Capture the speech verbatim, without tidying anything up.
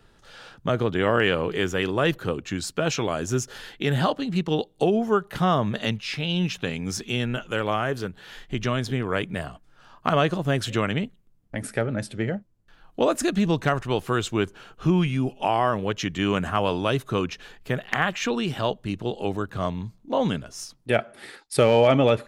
Michael DiOrio is a life coach who specializes in helping people overcome and change things in their lives, and he joins me right now. Hi, Michael. Thanks for joining me. Thanks, Kevin. Nice to be here. Well, let's get people comfortable first with who you are and what you do and how a life coach can actually help people overcome loneliness. Yeah. So I'm a life